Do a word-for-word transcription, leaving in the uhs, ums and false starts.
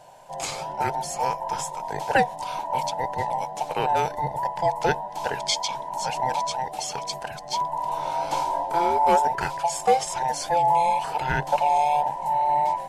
I'm sad, достаточно игры. Я тебе поменять игры на какую-то прочите. Зажмурите и сядьте прочь. Можно как и здесь, а на своими характерами.